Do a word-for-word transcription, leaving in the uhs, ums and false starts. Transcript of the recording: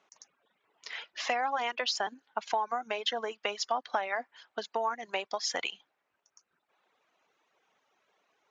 Farrell Anderson, a former Major League Baseball player, was born in Maple City.